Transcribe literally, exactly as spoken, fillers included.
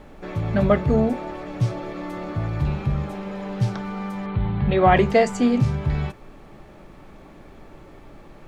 Number two, Niwari tehsil.